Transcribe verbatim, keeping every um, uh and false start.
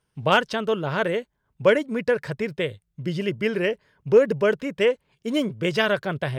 ᱵᱟᱨ ᱪᱟᱸᱫᱳ ᱞᱟᱦᱟᱨᱮ ᱵᱟᱹᱲᱤᱡ ᱢᱤᱴᱟᱨ ᱠᱷᱟᱹᱛᱤᱨᱛᱮ ᱵᱤᱡᱽᱞᱤ ᱵᱤᱞ ᱨᱮ ᱵᱟᱹᱰᱼᱵᱟᱹᱲᱛᱤ ᱛᱮ ᱤᱧᱤᱧ ᱵᱮᱡᱟᱨ ᱟᱠᱟᱱ ᱛᱟᱦᱮᱸ ᱾